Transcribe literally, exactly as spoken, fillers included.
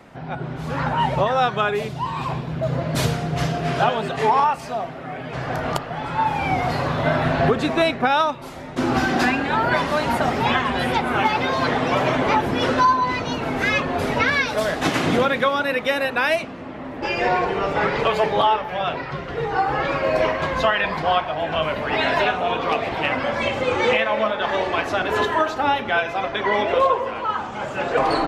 Hold on, buddy. That was awesome. What'd you think, pal? I know we're going so fast. You want to go on it again at night? It was a lot of fun. Sorry I didn't vlog the whole moment for you guys. I didn't want to drop the camera. And I wanted to hold my son. It's his first time, guys, on a big roller coaster.